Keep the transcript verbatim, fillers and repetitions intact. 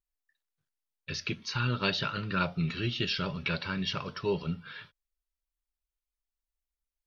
Es gibt zahlreiche Angaben griechischer und lateinischer Autoren